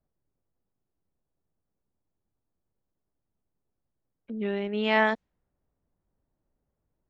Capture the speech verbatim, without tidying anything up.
Yo tenía